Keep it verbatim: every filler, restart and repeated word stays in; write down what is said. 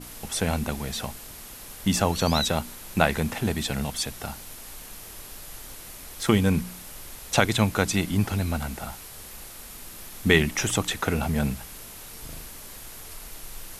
없어야 한다고 해서 이사 오자마자 낡은 텔레비전을 없앴다. 소희는 자기 전까지 인터넷만 한다. 매일 출석 체크를 하면